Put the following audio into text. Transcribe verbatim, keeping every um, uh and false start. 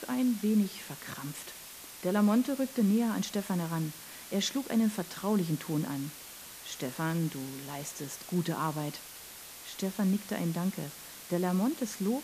ein wenig verkrampft. Delamonte rückte näher an Stefan heran. Er schlug einen vertraulichen Ton an. »Stefan, du leistest gute Arbeit.« Stefan nickte ein Danke. Delamontes Lob